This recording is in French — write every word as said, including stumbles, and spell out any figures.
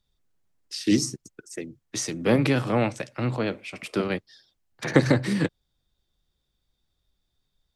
Si, c'est c'est- c'est banger, vraiment, c'est incroyable. Genre, tu devrais.